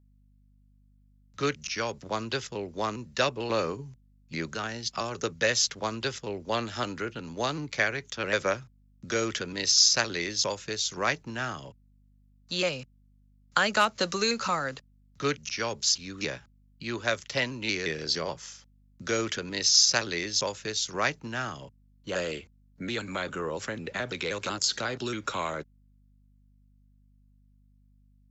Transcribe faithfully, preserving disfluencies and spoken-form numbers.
Good job, wonderful one double O. You guys are the best, wonderful one hundred and one character ever. Go to Miss Sally's office right now. Yay. I got the blue card. Good job, Suya. You have ten years off. Go to Miss Sally's office right now. Yay. Me and my girlfriend Abigail got sky blue card.